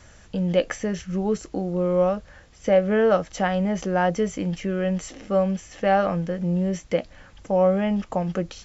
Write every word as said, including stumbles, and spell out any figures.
indexes rose overall several of China's largest insurance firms fell on the news that foreign competitors